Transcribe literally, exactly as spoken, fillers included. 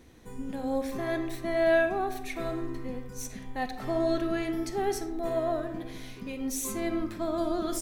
No fanfare of trumpets that cold winter's morn, in simple